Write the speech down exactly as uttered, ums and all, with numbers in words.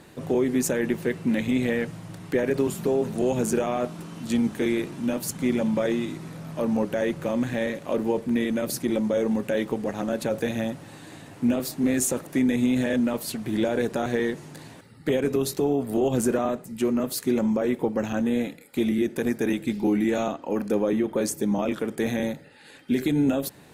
कोई भी side effect नहीं है। प्यारे दोस्तों, वो हजरात जिनके नफ्स की लंबाई और मोटाई कम है और वो अपने नफ्स की लंबाई और मोटाई को बढ़ाना चाहते हैं, नफ्स में सख्ती नहीं है, नफ्स ढीला रहता है। प्यारे दोस्तों, वो हजरात जो नफ्स की लंबाई को बढ़ाने के लिए तरह तरह की गोलियां और दवाइयों का इस्तेमाल करते हैं, लेकिन नफ्स